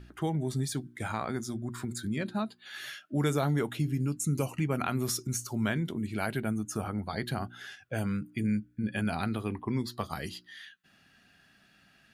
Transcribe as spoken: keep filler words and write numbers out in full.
wo es nicht so, so gut funktioniert hat? Oder sagen wir, okay, wir nutzen doch lieber ein anderes Instrument und ich leite dann sozusagen weiter ähm, in, in einen anderen Gründungsbereich.